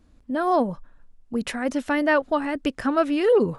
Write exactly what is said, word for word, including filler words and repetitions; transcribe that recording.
No, we tried to find out what had become of you.